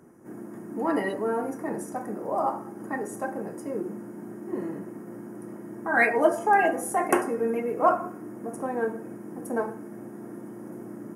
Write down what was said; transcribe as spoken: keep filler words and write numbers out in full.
One in it. Well, he's kind of stuck in the wall. Kind of stuck in the tube. Hmm. All right. Well, let's try the second tube and maybe. Oh, what's going on? That's enough.